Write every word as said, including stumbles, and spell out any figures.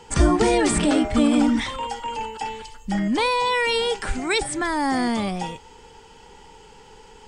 So we're escaping. Merry Christmas!